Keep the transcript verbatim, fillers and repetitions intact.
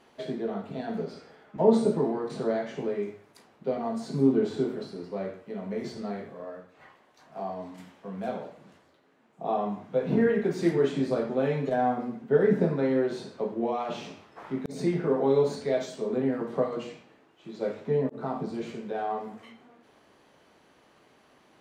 actually did on canvas. Most of her works are actually done on smoother surfaces, like you know masonite or um, or metal. Um, but here you can see where she's like laying down very thin layers of wash. You can see her oil sketch, the linear approach. She's like getting her composition down.